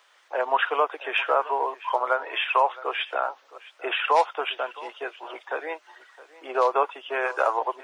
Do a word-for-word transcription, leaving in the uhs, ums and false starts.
مشکلات کشور رو کاملا اشراف داشتن اشراف داشتن که یکی از بزرگترین ایراداتی که در واقع